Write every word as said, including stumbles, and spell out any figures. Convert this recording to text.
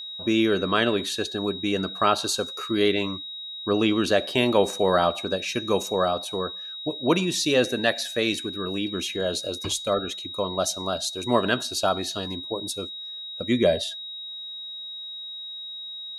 B or the minor league system would be in the process of creating relievers that can go four outs or that should go four outs? Or what, what do you see as the next phase with relievers here as, as the starters keep going less and less? There's more of an emphasis, obviously, on the importance of, of you guys.